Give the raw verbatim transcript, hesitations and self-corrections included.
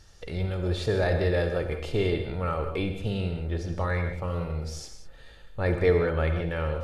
You know, the shit I did as like a kid when I was eighteen, just buying phones like they were like, you know,